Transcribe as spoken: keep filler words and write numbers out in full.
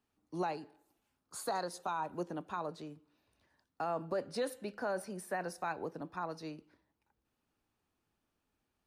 like satisfied with an apology. Um, but just because he's satisfied with an apology,